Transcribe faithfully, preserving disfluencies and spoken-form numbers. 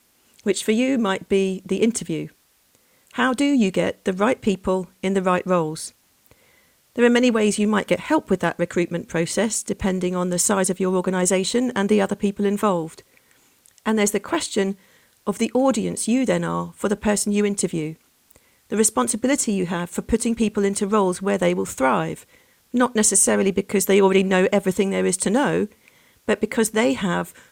which for you might be the interview. How do you get the right people in the right roles? There are many ways you might get help with that recruitment process, depending on the size of your organisation and the other people involved. And there's the question of the audience you then are for the person you interview. The responsibility you have for putting people into roles where they will thrive, not necessarily because they already know everything there is to know, but because they have